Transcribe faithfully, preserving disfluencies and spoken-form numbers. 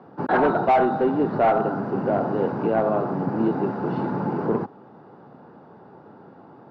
हज़रत क़ारी तय्यब साहब रहमतुल्लाह अलैह की आवाज़ में ये दिलखुशी